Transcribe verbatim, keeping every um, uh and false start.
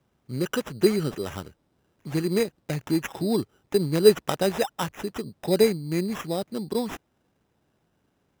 مےٚ کھٔژ بیٚیہِ حظ لہر ییٚلہِ مےٚ پیکیج کھوٗل تہٕ مےٚ لٔج پتہ زِ اتھ سۭتۍ چھِ گۄڈے مےٚ نِش واتنہٕ برٛونٛہہ